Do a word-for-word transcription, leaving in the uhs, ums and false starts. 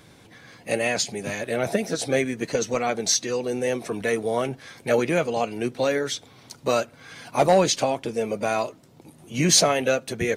and asked me that. And I think that's maybe because what I've instilled in them from day one. Now, we do have a lot of new players, but I've always talked to them about, you signed up to be a